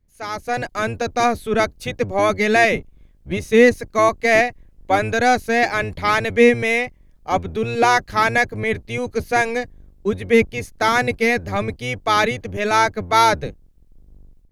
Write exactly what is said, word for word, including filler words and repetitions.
शासन अन्ततः सुरक्षित भऽ गेलै, विशेष कऽ कए पन्द्रह सय अन्ठानबेमे अब्दुल्ला खानक मृत्युक सङ्ग उज्बेकिस्तानकेँ धमकी पारित भेलाक बाद।